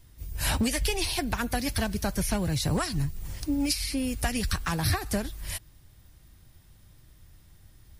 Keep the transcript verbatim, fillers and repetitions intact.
وإذا كان يحب عن طريق رابطة الثورة يشوهنا، مش طريقة على خاطر